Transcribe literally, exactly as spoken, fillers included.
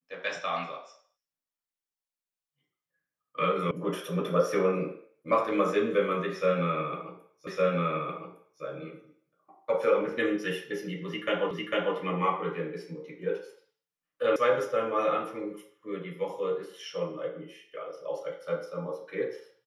der beste Ansatz? Also gut, zur Motivation macht immer Sinn, wenn man sich seine sich seine seinen Kopfhörer mitnimmt, sich 'n bisschen die Musik reinhaut Musik reinhaut, die man mag oder die einen 'n bisschen motiviert. Äh, zwei bis drei Mal Anfang für die Woche ist schon eigentlich ja, das ist ausreichend. zwei bis drei Mal ist okay.